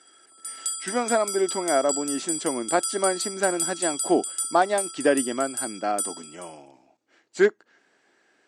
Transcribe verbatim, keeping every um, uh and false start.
주변 사람들을 통해 알아보니 신청은 받지만 심사는 하지 않고 마냥 기다리게만 한다더군요. 즉